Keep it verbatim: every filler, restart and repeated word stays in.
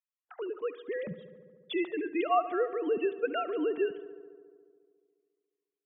Clinical experience. Jason is the author of Religious but Not Religious.